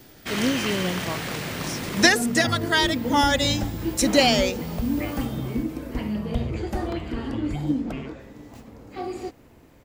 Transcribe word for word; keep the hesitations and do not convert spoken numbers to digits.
The New Zealand Conference. This Democratic Party today